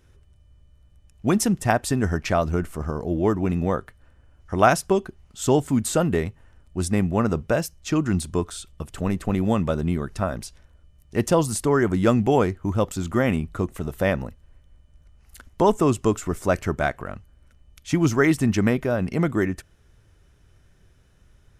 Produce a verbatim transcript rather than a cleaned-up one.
Winsome taps into her childhood for her award-winning work. Her last book, Soul Food Sunday, was named one of the best children's books of twenty twenty-one by the New York Times. It tells the story of a young boy who helps his granny cook for the family. Both those books reflect her background. She was raised in Jamaica and immigrated to